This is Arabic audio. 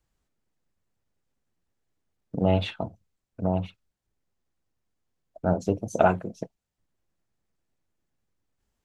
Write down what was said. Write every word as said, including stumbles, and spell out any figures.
ماشي خلاص. ماشي. أنا نسيت أسألك.